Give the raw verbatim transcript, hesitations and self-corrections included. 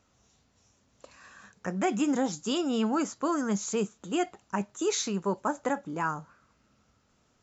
когда день рождения ему исполнилось шесть лет а тише его поздравлял